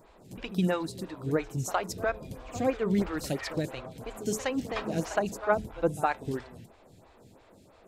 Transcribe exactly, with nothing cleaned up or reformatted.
Picky nose to do great in side scrap, try the reverse side scrapping. It's the same thing as side scrap, but backward.